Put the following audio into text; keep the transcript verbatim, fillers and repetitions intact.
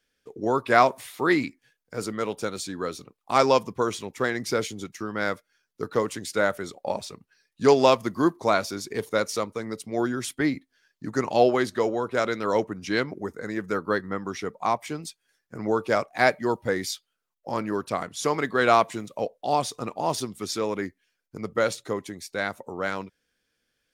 work out free as a Middle Tennessee resident. I love the personal training sessions at TrueMav. Their coaching staff is awesome. You'll love the group classes if that's something that's more your speed. You can always go work out in their open gym with any of their great membership options and work out at your pace on your time. So many great options, oh, awesome, an awesome facility, and the best coaching staff around.